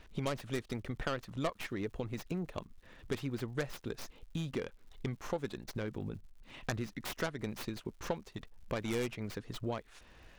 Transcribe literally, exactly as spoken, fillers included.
He might have lived in comparative luxury upon his income, but he was a restless, eager, improvident nobleman, and his extravagances were prompted by the urgings of his wife.